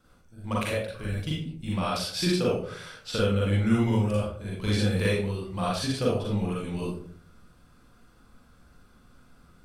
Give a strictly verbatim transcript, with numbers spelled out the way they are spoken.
markant på energi i marts sidste år. Så når vi nu måler priserne i dag mod marts sidste år, så måler vi mod